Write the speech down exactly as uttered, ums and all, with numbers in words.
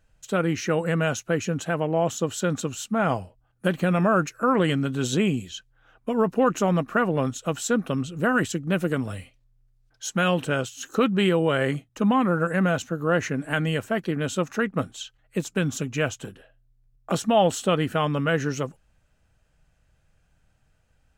Studies show M S patients have a loss of sense of smell that can emerge early in the disease, but reports on the prevalence of symptoms vary significantly. Smell tests could be a way to monitor M S progression and the effectiveness of treatments, it's been suggested. A small study found the measures of